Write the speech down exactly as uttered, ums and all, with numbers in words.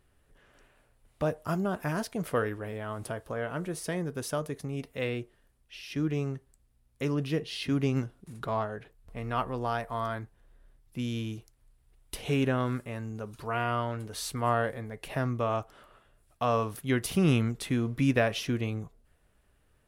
But I'm not asking for a Ray Allen type player. I'm just saying that the Celtics need a shooting, a legit shooting guard, and not rely on the Tatum and the Brown, the Smart and the Kemba of your team to be that shooting